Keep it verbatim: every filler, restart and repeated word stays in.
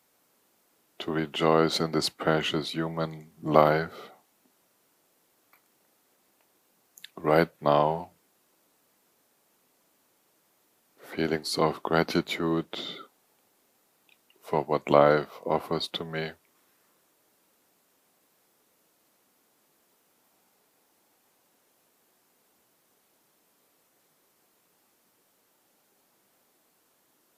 to rejoice in this precious human life right now, feelings of gratitude for what life offers to me.